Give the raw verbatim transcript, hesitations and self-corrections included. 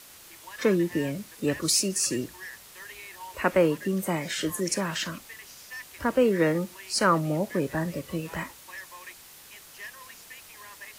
这一点也不稀奇。他被钉在十字架上，他被人像魔鬼般的对待。